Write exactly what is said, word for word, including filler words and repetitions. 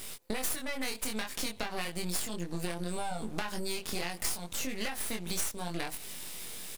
La semaine a été marquée par la démission du gouvernement Barnier qui accentue l'affaiblissement de la